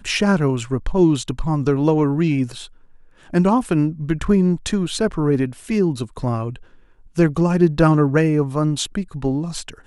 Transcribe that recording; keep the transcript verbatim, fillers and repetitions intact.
shadows reposed upon their lower wreaths, and often between two separated fields of cloud there glided down a ray of unspeakable lustre.